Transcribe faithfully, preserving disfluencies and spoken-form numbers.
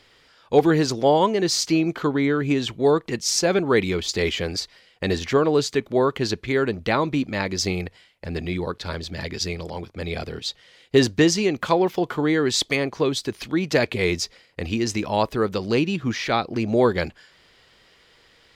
Over his long and esteemed career, he has worked at seven radio stations, and his journalistic work has appeared in Downbeat Magazine and the New York Times Magazine, along with many others. His busy and colorful career has spanned close to three decades, and he is the author of The Lady Who Shot Lee Morgan,